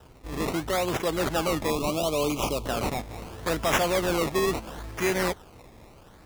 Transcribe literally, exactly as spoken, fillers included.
resultados cuando es momento de ganar o irse a casa. El pasador de los Bills tiene